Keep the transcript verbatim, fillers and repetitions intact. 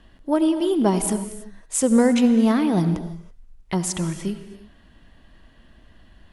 What do you mean by sub submerging the island? asked Dorothy.